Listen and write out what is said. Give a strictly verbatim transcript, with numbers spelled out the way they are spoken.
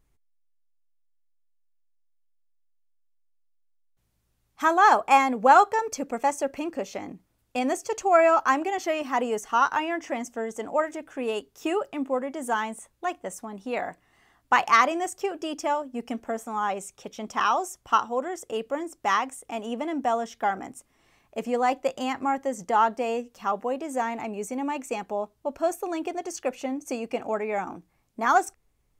Hello and welcome to Professor Pincushion. In this tutorial, I'm going to show you how to use hot iron transfers in order to create cute embroidered designs like this one here. By adding this cute detail, you can personalize kitchen towels, pot holders, aprons, bags, and even embellish garments. If you like the Aunt Martha's Dog Day cowboy design I'm using in my example, we'll post the link in the description so you can order your own. Now let's